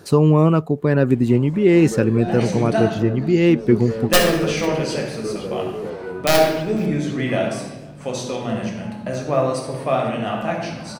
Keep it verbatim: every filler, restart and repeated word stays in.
Passou um ano acompanhando a vida de N B A, se alimentando como atleta de N B A, pegou um pouco... That was the shortest episode so far, but we'll use Redux for store management as well as for firing out actions.